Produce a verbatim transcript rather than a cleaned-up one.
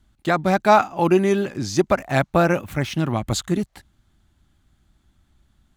کیٛاہ بہٕ ہٮ۪کا اوڑونِل زِپر ایر فرٛٮ۪شنر واپس کٔرِتھ؟